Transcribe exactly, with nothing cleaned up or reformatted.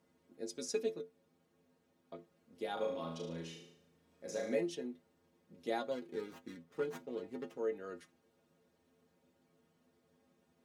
and specifically uh, GABA modulation. As I mentioned, GABA is the principal inhibitory neurotransmitter